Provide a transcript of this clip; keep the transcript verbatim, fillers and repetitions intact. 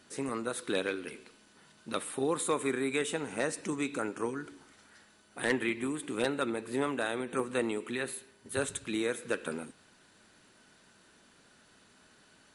on the scleral rate. The force of irrigation has to be controlled and reduced when the maximum diameter of the nucleus just clears the tunnel.